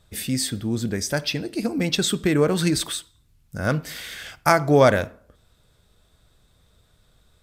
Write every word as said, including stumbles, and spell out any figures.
benefício do uso da estatina que realmente é superior aos riscos, né? Agora,